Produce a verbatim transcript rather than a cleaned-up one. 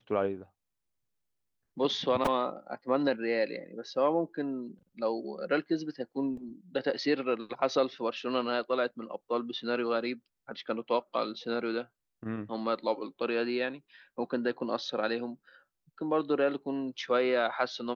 بتقول عليه ده؟ بص، هو انا اتمنى الريال يعني، بس هو ممكن لو الريال كسبت هيكون ده تأثير اللي حصل في برشلونة ان هي طلعت من الابطال بسيناريو غريب، محدش كان متوقع السيناريو ده، امم هم يطلعوا بالطريقة دي يعني. ممكن ده يكون أثر عليهم. ممكن برضو الريال يكون شوية حاسس ان